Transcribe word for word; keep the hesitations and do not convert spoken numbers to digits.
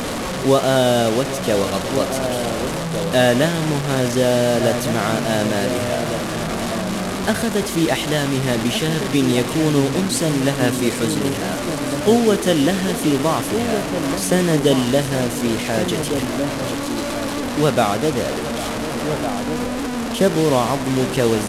وآوتك وغضتك، آلامها زالت مع آمالها. أخذت في أحلامها بشاب يكون أنسا لها في حزنها، قوة لها في ضعفها، سندا لها في حاجتها. وبعد ذلك كبر عظمك